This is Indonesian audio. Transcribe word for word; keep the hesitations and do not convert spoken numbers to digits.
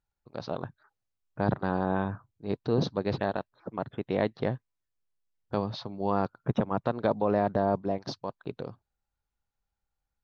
nggak salah. Karena itu sebagai syarat smart city aja. Kalau semua kecamatan nggak boleh ada blank spot gitu.